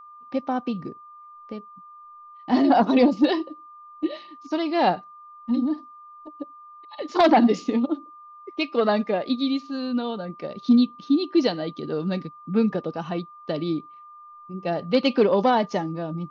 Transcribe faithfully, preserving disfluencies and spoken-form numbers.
ペッパーピッグ。ペあわかりますそれが、そうなんですよ。結構なんか、イギリスのなんか皮肉、皮肉じゃないけど、なんか文化とか入ったり、なんか出てくるおばあちゃんがめっ